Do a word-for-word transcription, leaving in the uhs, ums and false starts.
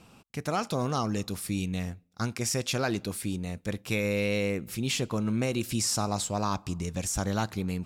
che tra l'altro non ha un lieto fine, anche se ce l'ha lieto fine, perché finisce con Mary fissa la sua lapide, versare lacrime in